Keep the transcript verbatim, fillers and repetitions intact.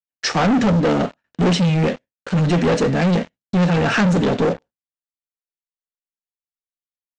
传统的流行音乐可能就比较简单一点，因为它的汉字比较多。